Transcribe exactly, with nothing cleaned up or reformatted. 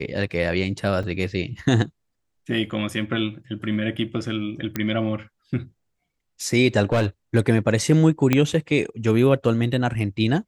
que, al que había hinchado, así que sí. Sí, como siempre, el, el primer equipo es el, el primer amor. Sí, tal cual. Lo que me parece muy curioso es que yo vivo actualmente en Argentina